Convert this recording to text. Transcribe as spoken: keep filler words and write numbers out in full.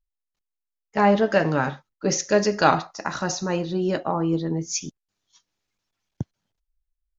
Gair o gyngor, gwisgo dy got achos mae ry oer yn y tŷ.